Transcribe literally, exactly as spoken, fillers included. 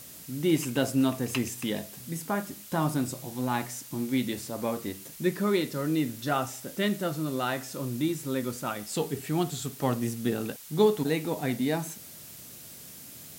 This does not exist yet, despite thousands of likes on videos about it. The creator needs just ten thousand likes on this LEGO site, so if you want to support this build, go to LEGO Ideas